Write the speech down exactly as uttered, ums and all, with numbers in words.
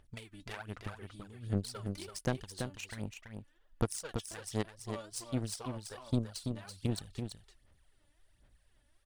maybe doubted whether he knew himself the extent of his own strength, but such as it was, he resolved that he must use it.